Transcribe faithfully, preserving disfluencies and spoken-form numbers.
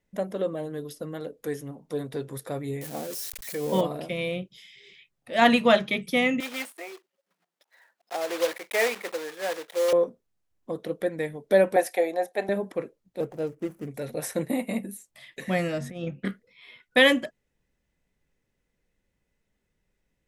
Tanto los manes me gustan más, la- pues no, pues entonces busca viejas, qué Ok. bobada. Al igual que quién dijiste. Al igual que Kevin, que también se hace otro, otro pendejo. Pero pues Kevin es pendejo por otras distintas razones. Bueno, sí. Pero ent-